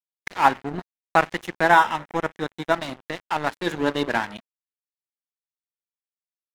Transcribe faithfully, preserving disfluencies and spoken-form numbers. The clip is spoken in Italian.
album parteciperà ancora più attivamente alla stesura dei brani.